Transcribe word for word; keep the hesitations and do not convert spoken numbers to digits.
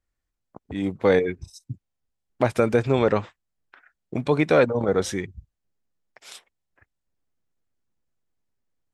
Y pues bastantes números, un poquito de números, sí.